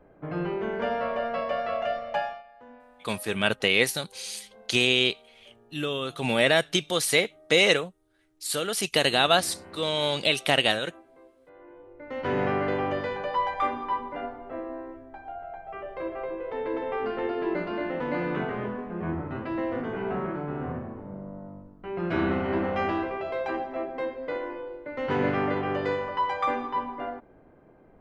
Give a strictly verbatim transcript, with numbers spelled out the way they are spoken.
Confirmarte eso, que lo, como era tipo C, pero solo si cargabas con el cargador.